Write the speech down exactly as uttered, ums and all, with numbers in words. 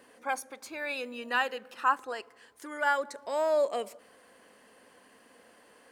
Presbyterian United Catholic throughout all of